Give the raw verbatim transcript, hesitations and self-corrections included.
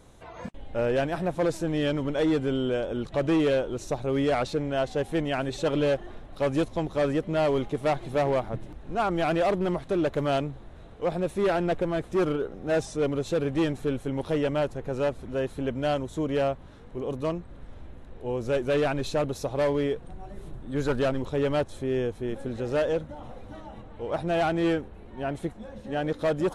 يعني احنا فلسطينيين وبنأيد القضية الصحراوية عشان شايفين يعني الشغلة قضيتكم قضيتنا والكفاح كفاح واحد. نعم يعني أرضنا محتلة كمان، واحنا في عندنا كمان كثير ناس متشردين في في المخيمات هكذا زي في لبنان وسوريا والأردن، وزي زي يعني الشعب الصحراوي يوجد يعني مخيمات في في في الجزائر، واحنا يعني يعني في يعني قضية